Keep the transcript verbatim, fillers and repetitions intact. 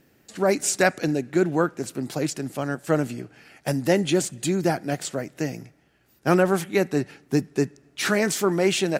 right step in the good work that's been placed in front of you, and then just do that next right thing. I'll never forget the, the, the transformation that